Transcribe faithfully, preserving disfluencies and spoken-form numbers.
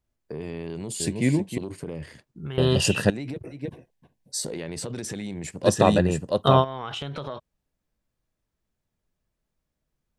آه، نص كيلو صدور فراخ. بس ماشي. تخليه جبن، ص- يعني صدر سليم مش متقطع سليم مش بانيه. متقطع. اه عشان انت